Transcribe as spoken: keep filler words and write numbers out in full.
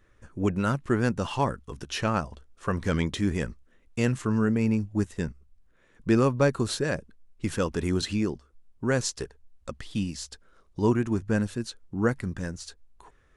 would not prevent the heart of the child from coming to him and from remaining with him. Beloved by Cosette, he felt that he was healed, rested, appeased, loaded with benefits, recompensed.